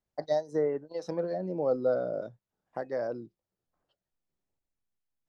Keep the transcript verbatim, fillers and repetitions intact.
حاجة يعني زي دنيا سمير غانم والّا حاجة أقل؟